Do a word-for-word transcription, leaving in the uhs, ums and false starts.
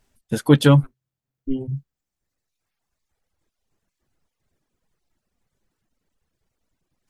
Te escucho. Mm.